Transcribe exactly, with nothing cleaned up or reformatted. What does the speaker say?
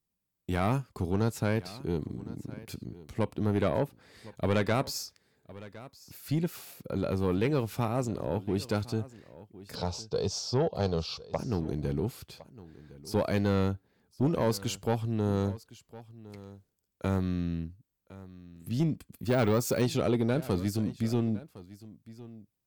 Ja, Corona-Zeit ähm, t- ploppt immer wieder auf. Aber da gab es viele, F- also längere Phasen auch, wo ich dachte, krass, da ist so eine Spannung in der Luft, so eine unausgesprochene, ähm, wie, ein- ja, du hast es eigentlich schon alle genannt, fast, wie so, ein- wie so ein